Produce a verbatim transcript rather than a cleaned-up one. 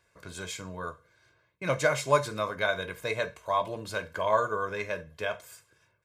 position where, you know, Josh Lugg's another guy that if they had problems at guard or they had depth